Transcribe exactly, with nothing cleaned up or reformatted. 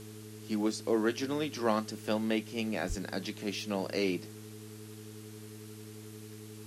He was originally drawn to filmmaking as an educational aid.